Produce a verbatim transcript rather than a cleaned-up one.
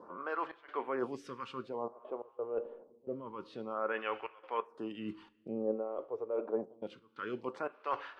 My również jako województwo waszą działalnością możemy promować się na arenie ogólnopolskiej i na, poza granicami naszego kraju, bo często